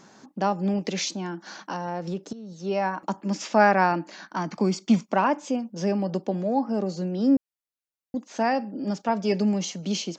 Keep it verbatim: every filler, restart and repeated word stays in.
Да, внутрішня, е, в якій є атмосфера е, такої співпраці, взаємодопомоги, розуміння. Ну, Це насправді я думаю, що більшість